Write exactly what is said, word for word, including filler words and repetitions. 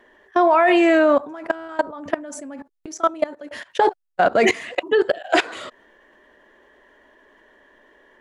how are you? Oh my god, long time no see. I'm like, you saw me yet? Like, shut up. Like, just